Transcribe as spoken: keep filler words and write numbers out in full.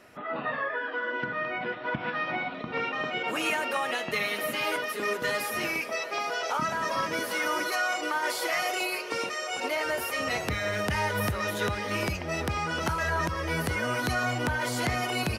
We are gonna dance into the sea. All I want is you, you're my sherry. Never seen a girl that's so jolly. All I want is you, you're my sherry.